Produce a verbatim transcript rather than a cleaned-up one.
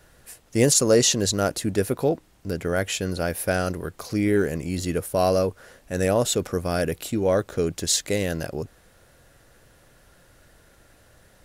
The installation is not too difficult. The directions I found were clear and easy to follow, and they also provide a Q R code to scan that will